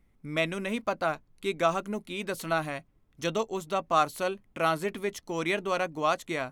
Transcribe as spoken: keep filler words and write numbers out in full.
ਮੈਨੂੰ ਨਹੀਂ ਪਤਾ ਕਿ ਗਾਹਕ ਨੂੰ ਕੀ ਦੱਸਣਾ ਹੈ ਜਦੋਂ ਉਸ ਦਾ ਪਾਰਸਲ ਟ੍ਰਾਂਜ਼ਿਟ ਵਿੱਚ ਕੋਰੀਅਰ ਦੁਆਰਾ ਗੁਆਚ ਗਿਆ।